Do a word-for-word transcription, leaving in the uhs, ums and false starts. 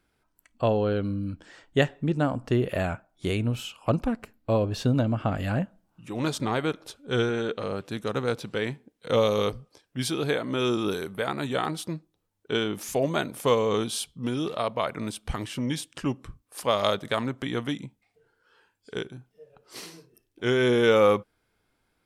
Og øhm, ja, mit navn det er Janus Rønbak, og ved siden af mig har jeg Jonas Neiveldt, øh, og det er godt at være tilbage. Og vi sidder her med øh, Werner Jørgensen, øh, formand for Smedarbejdernes Pensionistklub fra det gamle B og V. Øh, øh, og